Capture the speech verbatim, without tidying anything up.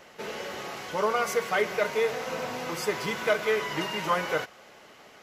corona से fight करके, उससे जीत करके ड्यूटी ज्वाइन कर